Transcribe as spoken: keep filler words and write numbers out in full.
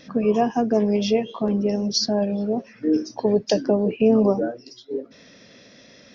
kuhira hagamijwe kongera umusaruro ku butaka buhingwa